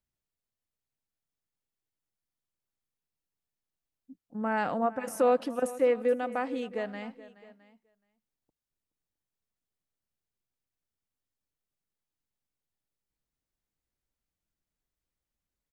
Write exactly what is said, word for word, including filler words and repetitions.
Uma, uma pessoa que você viu na barriga, né?